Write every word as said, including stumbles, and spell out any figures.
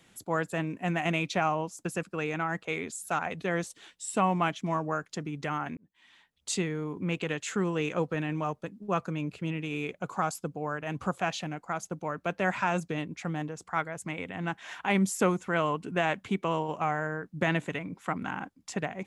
sports and, and the N H L specifically in our case side, there's so much more work to be done to make it a truly open and wel- welcoming community across the board and profession across the board. But there has been tremendous progress made. And I am so thrilled that people are benefiting from that today.